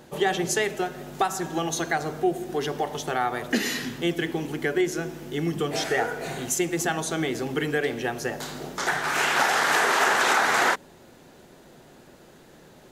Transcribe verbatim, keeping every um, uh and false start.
Viagem certa, passem pela nossa casa de povo, pois a porta estará aberta. Entrem com delicadeza e muita honestidade. E sentem-se à nossa mesa, onde brindaremos, já me zero.